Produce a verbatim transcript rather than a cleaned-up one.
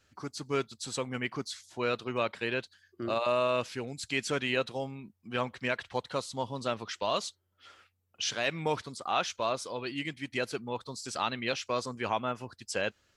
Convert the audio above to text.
Kurz dazu sagen, wir haben eh kurz vorher drüber auch geredet. Mhm. Äh, für uns geht es halt eher darum, wir haben gemerkt, Podcasts machen uns einfach Spaß. Schreiben macht uns auch Spaß, aber irgendwie derzeit macht uns das eine mehr Spaß und wir haben einfach die Zeit